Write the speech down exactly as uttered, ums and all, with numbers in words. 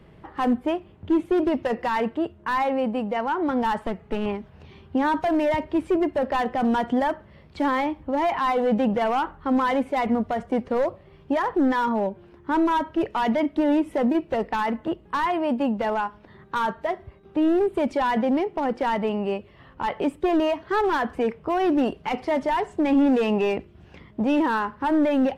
हमसे किसी भी प्रकार की आयुर्वेदिक दवा मंगा सकते हैं। यहाँ पर मेरा किसी भी प्रकार का मतलब चाहे वह आयुर्वेदिक दवा हमारी साइट में उपस्थित हो या ना हो, हम आपकी ऑर्डर की हुई सभी प्रकार की आयुर्वेदिक दवा आप तक तीन से चार दिन में पहुंचा देंगे और इसके लिए हम आपसे कोई भी एक्स्ट्रा चार्ज नहीं लेंगे। जी हाँ, हम देंगे